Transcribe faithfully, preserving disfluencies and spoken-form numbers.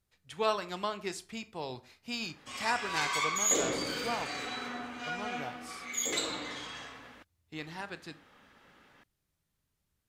Dwelling among his people, he tabernacled among us and dwelt among us. He inhabited